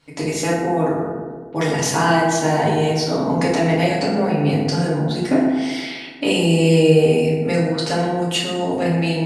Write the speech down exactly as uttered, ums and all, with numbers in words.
caracteriza por, por la salsa y eso, aunque también hay otros movimientos de música. Eh, me gusta mucho, en mi